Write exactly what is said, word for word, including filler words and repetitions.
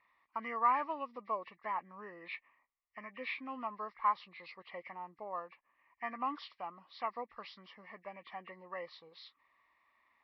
On the arrival of the boat at Baton Rouge, an additional number of passengers were taken on board, and amongst them several persons who had been attending the races.